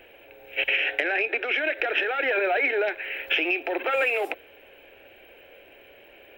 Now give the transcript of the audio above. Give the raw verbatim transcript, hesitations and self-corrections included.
En las instituciones carcelarias de la isla, sin importar la inoportunidad